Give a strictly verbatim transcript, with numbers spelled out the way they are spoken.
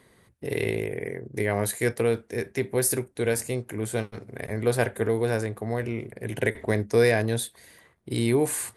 Eh, digamos que otro eh, tipo de estructuras que incluso en, en los arqueólogos hacen como el, el recuento de años y uff,